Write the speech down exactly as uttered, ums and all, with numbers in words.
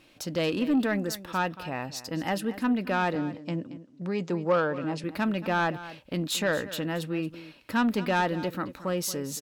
today, even during this podcast, and as we come to God and, and read the Word, and as we come to God in church, and as we come to God in different places,